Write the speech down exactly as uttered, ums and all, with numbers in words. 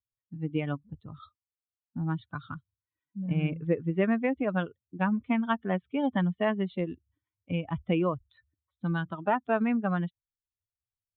ודיאלוג פתוח. ממש ככה. וזה מביא אותי, אבל גם כן רק להזכיר את הנושא הזה של הטיות. זאת אומרת, הרבה פעמים גם אנשים